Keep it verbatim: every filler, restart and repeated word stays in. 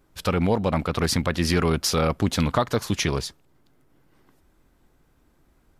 вторым Орбаном, который симпатизирует Путину. Как так случилось?